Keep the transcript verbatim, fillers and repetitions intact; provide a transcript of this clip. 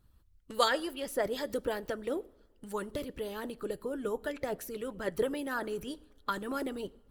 వాయువ్య సరిహద్దు ప్రాంతంలో ఒంటరి ప్రయాణీకులకు లోకల్ టాక్సీలు భద్రమేనా అనేది అనుమానమే.